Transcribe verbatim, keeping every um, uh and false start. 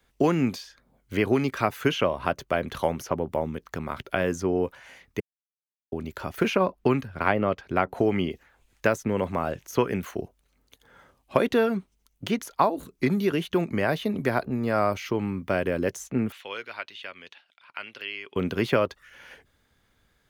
Und Veronika Fischer hat beim Traumzauberbaum mitgemacht. Also der Veronika Fischer und Reinhard Lacomi. Das nur noch mal zur Info. Heute geht's auch in die Richtung Märchen. Wir hatten ja schon bei der letzten Folge, hatte ich ja mit André und Richard